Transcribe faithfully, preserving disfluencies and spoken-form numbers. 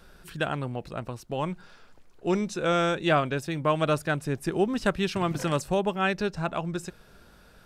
viele andere Mobs einfach spawnen. Und äh, ja, und deswegen bauen wir das Ganze jetzt hier oben. Ich habe hier schon mal ein bisschen was vorbereitet, hat auch ein bisschen